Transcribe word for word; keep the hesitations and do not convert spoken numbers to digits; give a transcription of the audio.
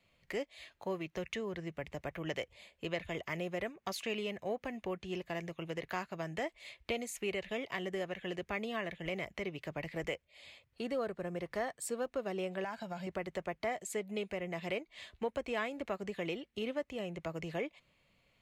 Covid தொற்று உறுதிப்படுத்தப்பட்டுள்ளது. இவர்கள் அனைவரும் ஆஸ்திரேலியன் ஓபன் போட்டியில் கலந்து கொள்வதற்காக வந்த டென்னிஸ் வீரர்கள் அல்லது அவர்களது பணியாளர்கள் என தெரிவிக்கப்படுகிறது. இது ஒருபுறம் இருக்க, சிவப்பு வலயங்களாக வகைப்படுத்தப்பட்ட சிட்னி பெருநகரின் முப்பத்தி ஐந்து பகுதிகளில் இருபத்தி ஐந்து பகுதிகள்